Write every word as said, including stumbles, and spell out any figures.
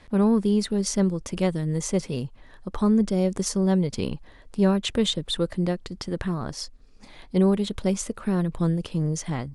When all these were assembled together in the city, upon the day of the solemnity, the archbishops were conducted to the palace, in order to place the crown upon the king's head.